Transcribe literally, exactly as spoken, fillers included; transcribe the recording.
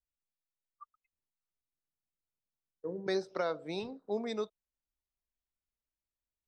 Um mês pra vir, um minuto.